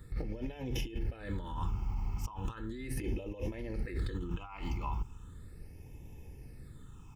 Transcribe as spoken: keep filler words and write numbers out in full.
ผมก็นั่งคิดไปหมอสองพันยี่สิบแล้วรถไม่ยังติดกันอยู่ได้อีกเหรอ